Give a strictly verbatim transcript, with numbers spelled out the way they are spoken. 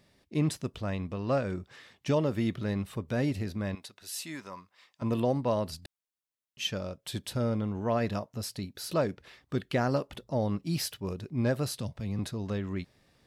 into the plain below. John of Ibelin forbade his men to pursue them, and the Lombards to turn and ride up the steep slope, but galloped on eastward, never stopping until they reached